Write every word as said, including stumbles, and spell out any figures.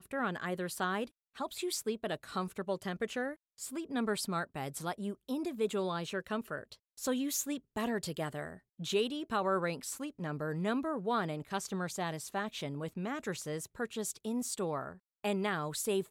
on either side helps you sleep at a comfortable temperature, Sleep Number smart beds let you individualize your comfort, so you sleep better together. J D Power ranks Sleep Number number one in customer satisfaction with mattresses purchased in-store. And now save